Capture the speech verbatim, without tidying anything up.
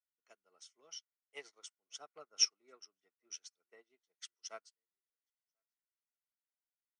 El mercat de les flors és responsable d'assolir els objectius estratègics exposats